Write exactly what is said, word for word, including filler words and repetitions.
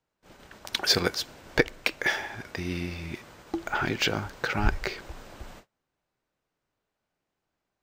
So let's pick the Hydra crack.